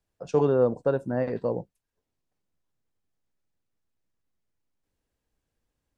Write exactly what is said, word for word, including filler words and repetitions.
شغل مختلف نهائي طبعا.